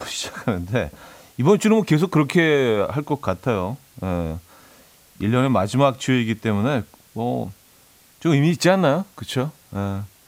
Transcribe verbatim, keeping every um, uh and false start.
시작하는데 이번 주는 뭐 계속 그렇게 할 것 같아요. 예. 일 년의 마지막 주이기 때문에 뭐 좀 의미 있지 않나요? 그렇죠? 예.